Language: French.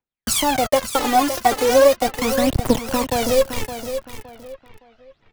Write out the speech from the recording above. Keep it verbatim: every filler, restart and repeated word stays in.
La performance a toujours été présente pour composer.